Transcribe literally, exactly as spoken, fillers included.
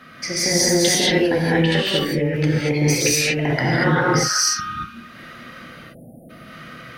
System financial economics.